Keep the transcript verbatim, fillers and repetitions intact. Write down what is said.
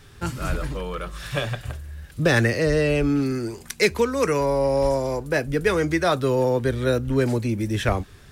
Dai, da paura. Bene, ehm, e con loro beh, vi abbiamo invitato per due motivi, diciamo.